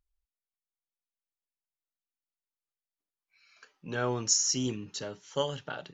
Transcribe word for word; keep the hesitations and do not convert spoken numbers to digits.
No one seemed to have thought about it.